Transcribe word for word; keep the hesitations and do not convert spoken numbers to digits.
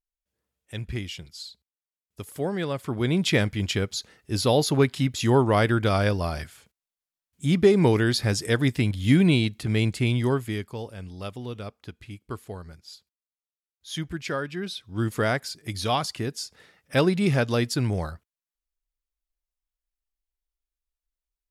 and patience. The formula for winning championships is also what keeps your ride or die alive. eBay Motors has everything you need to maintain your vehicle and level it up to peak performance. Superchargers, roof racks, exhaust kits, L E D headlights, and more.